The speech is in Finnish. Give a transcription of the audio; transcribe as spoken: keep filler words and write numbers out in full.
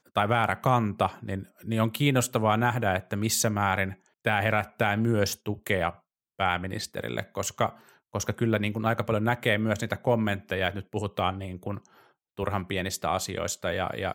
tai väärä kanta, niin, niin on kiinnostavaa nähdä, että missä määrin tämä herättää myös tukea pääministerille, koska, koska kyllä niin kuin aika paljon näkee myös niitä kommentteja, että nyt puhutaan niin kuin turhan pienistä asioista ja, ja